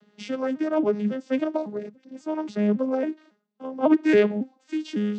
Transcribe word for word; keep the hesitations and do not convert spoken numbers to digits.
Shit like that I wasn't even thinking about it. That's what I'm saying, but like, um, I would dabble, features.